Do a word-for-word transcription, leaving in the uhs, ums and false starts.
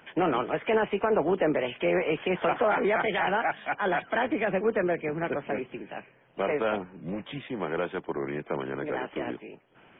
No, no, no es que nací cuando Gutenberg, es que, es que estoy todavía pegada a las prácticas de Gutenberg, que es una cosa distinta. Marta, muchísimas gracias por venir esta mañana. Gracias a ti.